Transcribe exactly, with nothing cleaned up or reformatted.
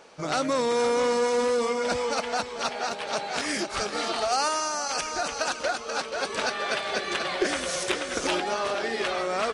مأمون خدایا